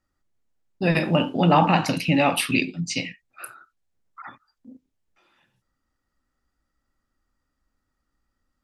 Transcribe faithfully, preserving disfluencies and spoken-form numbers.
对，我我老板整天都要处理文件。